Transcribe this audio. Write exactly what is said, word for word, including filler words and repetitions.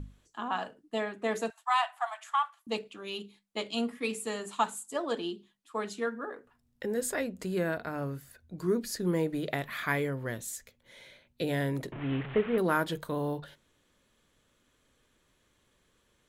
Uh, there, there's a threat from a Trump victory that increases hostility towards your group. And this idea of groups who may be at higher risk and the physiological